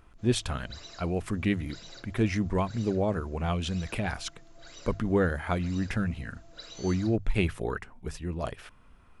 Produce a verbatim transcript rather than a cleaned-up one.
This time I will forgive you, because you brought me the water when I was in the cask. But beware how you return here, or you will pay for it with your life."